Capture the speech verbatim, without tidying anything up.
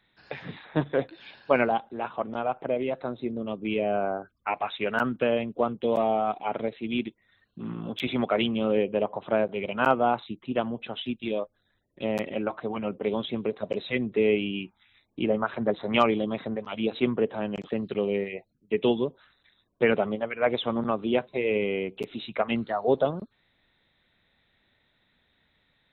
Bueno, la, las jornadas previas están siendo unos días apasionantes en cuanto a, a recibir muchísimo cariño de, de los cofrades de Granada, asistir a muchos sitios eh, en los que, bueno, el pregón siempre está presente y, y la imagen del Señor y la imagen de María siempre están en el centro de, de todo, pero también es verdad que son unos días que, que físicamente agotan.